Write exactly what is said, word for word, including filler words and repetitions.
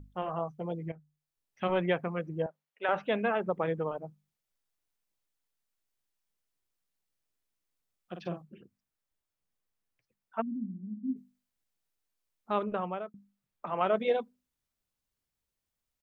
हाँ हाँ, समझ गया समझ गया समझ गया। क्लास के अंदर आता पानी दोबारा? अच्छा। हम हाँ, मतलब हमारा हमारा भी है ना।